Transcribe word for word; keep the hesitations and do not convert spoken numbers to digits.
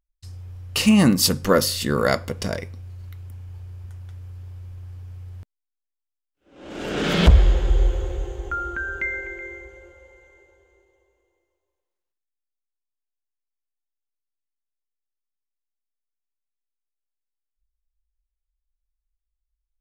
can suppress your appetite.